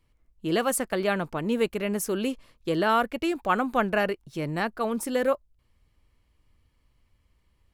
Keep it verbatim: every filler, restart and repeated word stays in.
இலவச கல்யாணம் பண்ணி வைக்கிறேன்னு சொல்லி எல்லார்கிட்டயும் பணம் பண்றாரு, என்ன கவுன்சிலரோ.